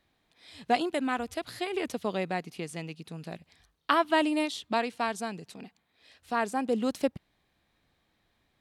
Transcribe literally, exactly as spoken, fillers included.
و این به مراتب خیلی اتفاقای بعدی توی زندگیتون داره. اولینش برای فرزندتونه. فرزند به لطف